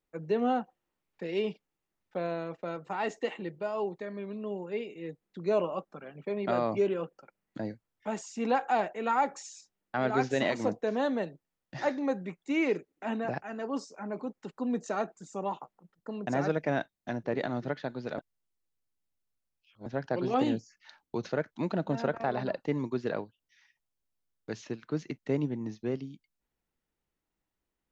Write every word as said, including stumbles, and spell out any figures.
تقدمها في ايه. ف... ف... فعايز تحلب بقى وتعمل منه ايه تجاره اكتر، يعني فاهم، يبقى اه. تجاري اكتر. ايوه. بس لا، العكس. عمل جزء العكس تاني حصل اجمد. تماما، اجمد بكتير. انا ده انا بص، انا كنت في قمه سعادتي الصراحه، كنت في قمه انا عايز اقول لك، سعادتي. انا انا تقريبا انا ما اتفرجتش على الجزء الاول، انا اتفرجت على الجزء التاني والله. بس. واتفرجت، ممكن اكون لا اتفرجت لا على لا لا. حلقتين من الجزء الاول. بس الجزء التاني بالنسبه لي